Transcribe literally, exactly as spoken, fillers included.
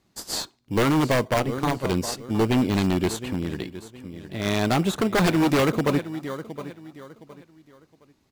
Learning about body Learning confidence, about body living in a nudist community. community. And I'm just going to go ahead and read the article, but